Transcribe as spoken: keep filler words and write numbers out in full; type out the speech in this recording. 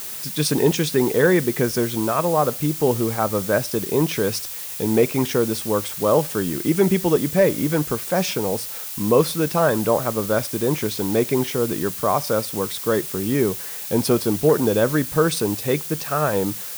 It's just an interesting area because there's not a lot of people who have a vested interest in making sure this works well for you. Even people that you pay, even professionals, most of the time don't have a vested interest in making sure that your process works great for you. And so it's important that every person take the time